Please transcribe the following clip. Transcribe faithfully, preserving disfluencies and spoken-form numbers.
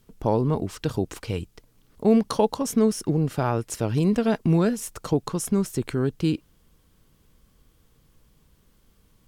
Palme auf den Kopf geht. Um Kokosnussunfälle zu verhindern, muss die Kokosnuss Security